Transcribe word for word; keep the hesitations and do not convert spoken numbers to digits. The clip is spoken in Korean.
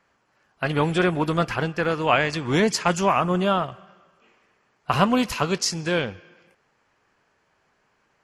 아니 명절에 못 오면 다른 때라도 와야지 왜 자주 안 오냐? 아무리 다그친들